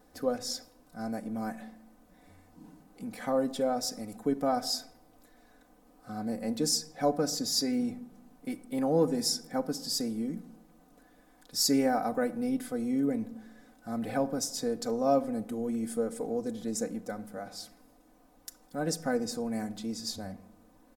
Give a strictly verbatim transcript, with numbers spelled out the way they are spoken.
to us, and that you might encourage us and equip us, um, and, and just help us to see, in all of this, help us to see you, to see our, our great need for you, and um, to help us to, to love and adore you for, for all that it is that you've done for us. And I just pray this all now in Jesus' name.